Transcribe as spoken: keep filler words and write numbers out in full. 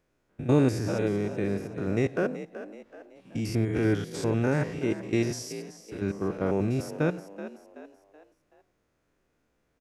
no necesariamente en este planeta, y si mi personaje es el protagonista,